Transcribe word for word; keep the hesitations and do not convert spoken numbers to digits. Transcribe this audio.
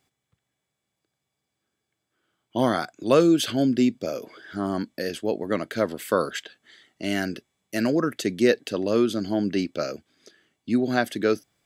All right, Lowe's, Home Depot um, is what we're going to cover first. And in order to get to Lowe's and Home Depot, you will have to go